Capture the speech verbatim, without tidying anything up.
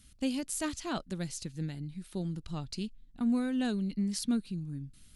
They had sat out the rest of the men who formed the party and were alone in the smoking room.